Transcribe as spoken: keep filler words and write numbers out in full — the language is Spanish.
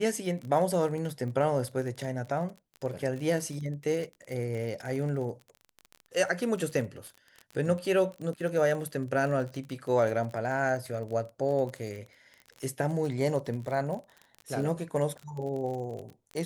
día siguiente, vamos a dormirnos temprano después de Chinatown, porque al día siguiente eh, hay un lugar, aquí hay muchos templos, pero no quiero, no quiero que vayamos temprano al típico, al Gran Palacio, al Wat Po, que está muy lleno temprano, sino Claro. que conozco, es